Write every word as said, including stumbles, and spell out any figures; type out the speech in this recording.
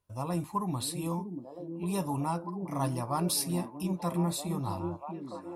de la informació li ha donat rellevància internacional.